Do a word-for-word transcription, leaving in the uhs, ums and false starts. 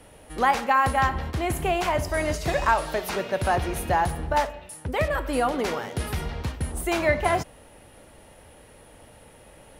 Like Gaga, Miss K has furnished her outfits with the fuzzy stuff, but they're not the only ones. Singer Kesha